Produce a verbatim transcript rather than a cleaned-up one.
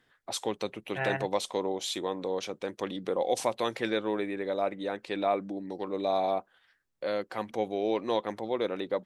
ascolta tutto il tempo Eh, Vasco Rossi quando c'è tempo libero. Ho fatto anche l'errore di regalargli anche l'album, quello là, eh, Campovolo, no, Campovolo era Liga